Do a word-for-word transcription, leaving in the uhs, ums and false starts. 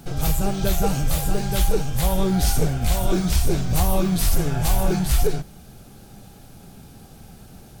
Rasande Sachen, rasande Sachen, Hausten, Hausten, Hausten, Hausten.